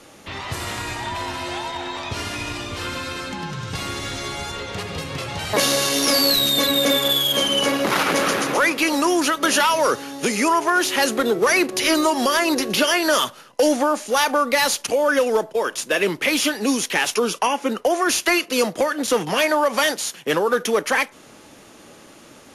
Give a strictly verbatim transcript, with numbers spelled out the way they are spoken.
Breaking news at this hour. The universe has been raped in the mind-gina over flabbergastorial reports that impatient newscasters often overstate the importance of minor events in order to attract